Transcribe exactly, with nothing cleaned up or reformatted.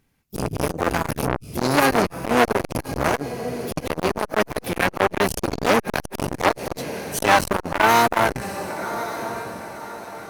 y viendo la valentía de nuevo requeridor, que teniendo en cuenta que eran hombres sin letras, sin datos, se asombraban.